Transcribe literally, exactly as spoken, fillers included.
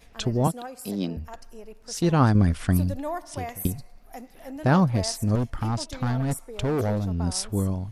to walk in. Sit I, my friend, said he. Thou hast no pastime at all in this world.